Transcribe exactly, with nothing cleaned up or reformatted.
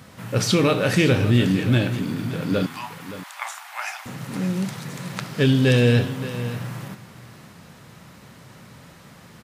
الصورة الأخيرة هذه اللي هنا في ال